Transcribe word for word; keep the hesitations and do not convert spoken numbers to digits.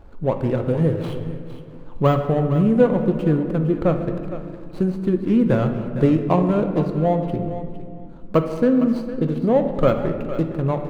what the other is. Wherefore neither of the two can be perfect, since to either the other is wanting. But since it is not perfect, it cannot